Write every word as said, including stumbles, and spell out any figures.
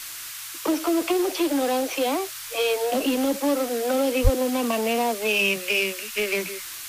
pues como que hay mucha ignorancia, eh, no, y no por no lo digo en una manera de, de, de, de